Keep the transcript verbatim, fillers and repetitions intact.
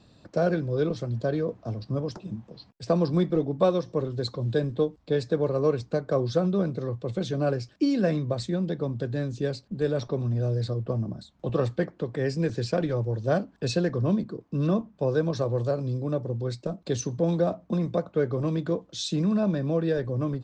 adaptar el modelo sanitario a los nuevos tiempos. Estamos muy preocupados por el descontento que este borrador está causando entre los profesionales y la invasión de competencias de las comunidades autónomas. Otro aspecto que es necesario abordar es el económico. No podemos abordar ninguna propuesta que suponga un impacto económico sin una memoria económica